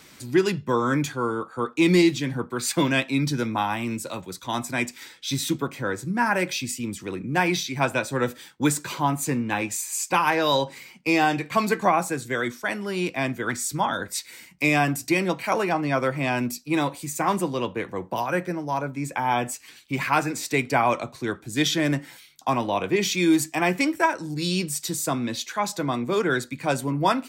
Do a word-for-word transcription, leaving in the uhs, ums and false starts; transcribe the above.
really burned her her image and her persona into the minds of Wisconsinites. She's super charismatic. She seems really nice. She has that sort of Wisconsin nice style and comes across as very friendly and very smart. And Daniel Kelly, on the other hand, you know, he sounds a little bit robotic in a lot of these ads. He hasn't staked out a clear position on a lot of issues. And I think that leads to some mistrust among voters, because when one